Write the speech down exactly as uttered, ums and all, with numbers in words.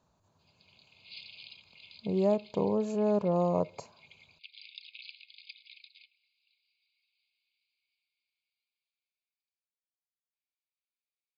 я тоже рад